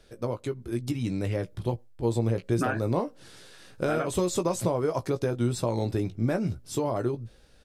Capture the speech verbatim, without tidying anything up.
Det var ikke grinende helt på topp og sånn helt i stand ennå. Uh, så, så da snar vi jo akkurat det du sa noen ting. Men så er det jo